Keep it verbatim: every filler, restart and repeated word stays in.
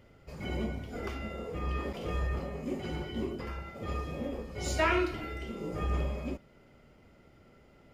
Stand.